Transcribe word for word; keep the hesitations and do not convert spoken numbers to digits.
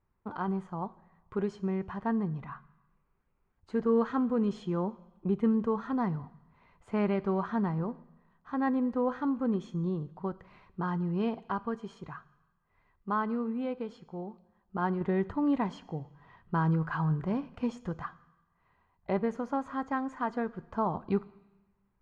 안에서 부르심을 받았느니라. 주도 한 분이시요 믿음도 하나요 세례도 하나요 하나님도 한 분이시니 곧 만유의 아버지시라. 만유 위에 계시고 만유를 통일하시고 만유 가운데 계시도다. 에베소서 사 장 사 절부터 육